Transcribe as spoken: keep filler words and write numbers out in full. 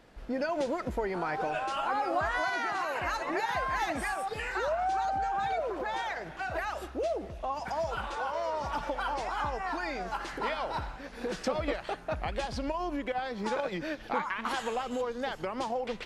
You know we're rooting for you, Michael. Oh, I mean, wow. Let, let us know. How, how, yes. Yes. Go. Let us know how you prepared. Go. Woo. Oh, oh, oh, oh, oh, oh, please. Yo, told you. I got some moves, you guys. You know, you, I, I have a lot more than that, but I'm going to hold them